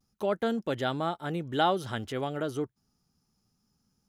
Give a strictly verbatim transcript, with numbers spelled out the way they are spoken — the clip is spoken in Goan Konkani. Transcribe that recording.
कॉटन पजामा आनी ब्लावज हांचे वांगडा जोड